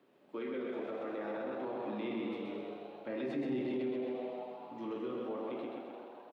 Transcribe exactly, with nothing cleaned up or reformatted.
कोई भी अगर कोटा पढ़ने आ रहा है ना तो आप ले लीजिए। पहले से देखिए जो जो बोर्ड की